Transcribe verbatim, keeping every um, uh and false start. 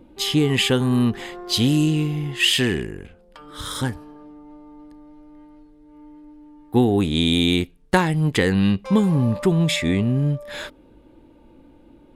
天生皆是恨。故以丹枕梦中寻，